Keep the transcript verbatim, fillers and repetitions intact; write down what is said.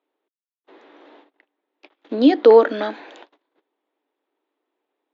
не дорна